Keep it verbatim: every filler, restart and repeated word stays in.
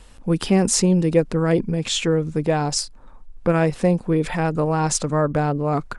We can't seem to get the right mixture of the gas, but I think we've had the last of our bad luck.